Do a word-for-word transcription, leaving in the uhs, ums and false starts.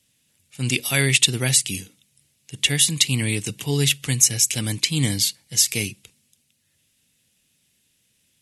From the Irish to the rescue, the tercentenary of the Polish Princess Clementina's escape.